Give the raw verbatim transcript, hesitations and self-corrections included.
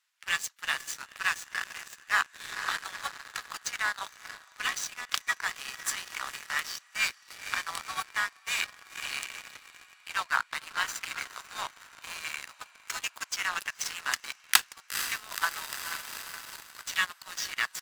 プラスプラスはプラスなんですが、あの本当こちらのブラシが、ね、中についておりまして、あの濃淡で、えー、色がありますけれども、えー、本当にこちら私今ねとってもあのこちらのコンシーラー使